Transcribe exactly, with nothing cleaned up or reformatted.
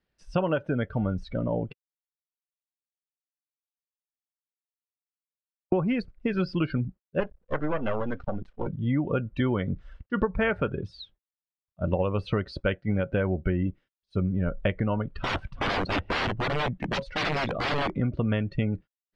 Someone left in the comments going, oh, well, here's, here's a solution. Let everyone know in the comments what you are doing to prepare for this. A lot of us are expecting that there will be some, you know, economic tough times ahead. What strategies are you implementing